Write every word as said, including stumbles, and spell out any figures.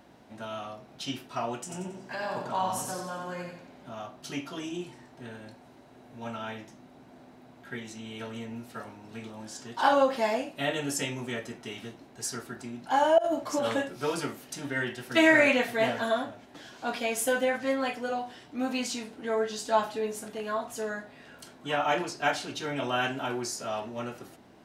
the Chief Powhatan. Oh, also lovely. Uh, Pleakley, the one-eyed crazy alien from Lilo and Stitch. Oh, okay. And in the same movie I did David, the surfer dude. Oh, cool. So those are two very different. Very different, yeah. Uh-huh. Okay, so there have been like little movies you, you were just off doing something else, or? Yeah, I was actually, during Aladdin, I was uh, one of the